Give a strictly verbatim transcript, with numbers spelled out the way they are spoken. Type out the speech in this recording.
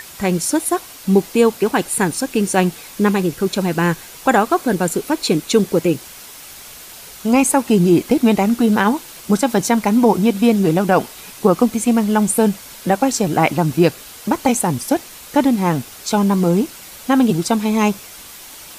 thành xuất sắc mục tiêu kế hoạch sản xuất kinh doanh năm hai nghìn không trăm hai mươi ba, qua đó góp phần vào sự phát triển chung của tỉnh. Ngay sau kỳ nghỉ Tết Nguyên đán Quý Mão, một trăm phần trăm cán bộ, nhân viên, người lao động của công ty xi măng Long Sơn đã quay trở lại làm việc, bắt tay sản xuất các đơn hàng cho năm mới. Năm hai nghìn không trăm hai mươi hai,